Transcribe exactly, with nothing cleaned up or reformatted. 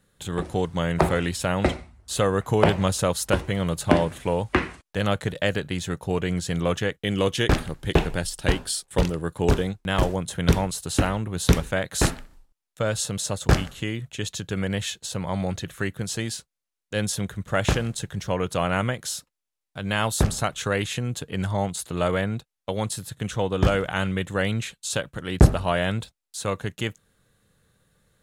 to record my own Foley sound, so I recorded myself stepping on a tiled floor. Then I could edit these recordings in Logic. In Logic, I picked the best takes from the recording. Now I want to enhance the sound with some effects. First, some subtle E Q, just to diminish some unwanted frequencies. Then some compression to control the dynamics. And now some saturation to enhance the low end. I wanted to control the low and mid range separately to the high end, so I could give